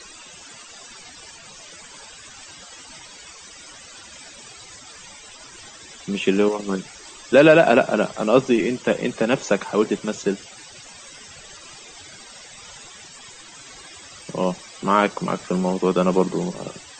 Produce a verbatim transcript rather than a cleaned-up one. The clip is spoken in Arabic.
مش اللي هو عمل. لا لا لا لا لا، انا قصدي انت انت نفسك حاولت تمثل. اه، معاك معاك في الموضوع ده، انا برضو